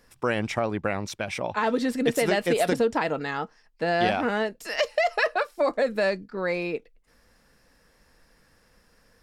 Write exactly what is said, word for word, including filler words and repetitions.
brand Charlie Brown special. I was just going to say the, that's the episode the, title now. The yeah. hunt for the great